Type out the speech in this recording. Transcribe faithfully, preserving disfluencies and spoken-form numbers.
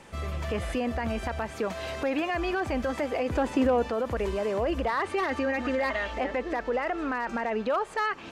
que sientan esa pasión. Pues bien, amigos, entonces esto ha sido todo por el día de hoy. Gracias, ha sido una actividad espectacular, ma- maravillosa.